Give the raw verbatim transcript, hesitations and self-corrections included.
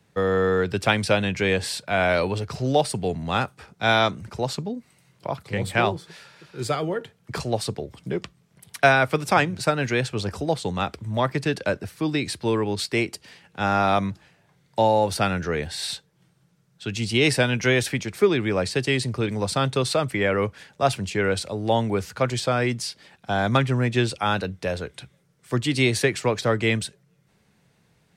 the time San Andreas uh, was a colossal map. Um, colossal? Fucking hell. Is that a word? Colossal. Nope. Uh, for the time, San Andreas was a colossal map marketed at the fully explorable state um, of San Andreas. So G T A San Andreas featured fully realised cities, including Los Santos, San Fierro, Las Venturas, along with countrysides, uh, mountain ranges, and a desert. For G T A six, Rockstar Games